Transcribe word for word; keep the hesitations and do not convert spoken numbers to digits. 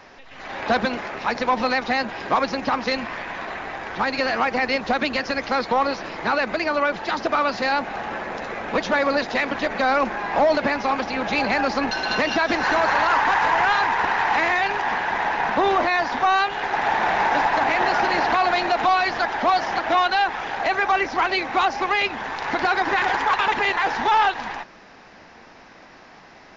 Turpin fights him off the left hand. Robertson comes in, trying to get that right hand in. Turpin gets in at close quarters. Now they're building on the ropes just above us here. Which way will this championship go? All depends on Mister Eugene Henderson. Then Turpin scores the last punch of the round. And who has won? Mister Henderson is following the boys across the corner. Everybody's running across the ring. Photographer has won. Has won.